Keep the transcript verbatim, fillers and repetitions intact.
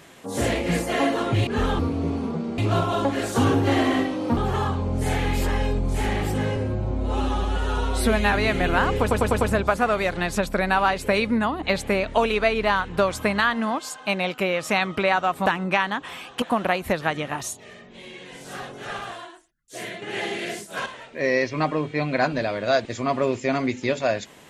Sé que este domingo, domingo de suerte. Suena bien, ¿verdad? Pues, pues, pues, pues el pasado viernes se estrenaba este himno, este Oliveira dos Tenanos, en el que se ha empleado a Tangana, que con raíces gallegas. Es una producción grande, la verdad. Es una producción ambiciosa. Es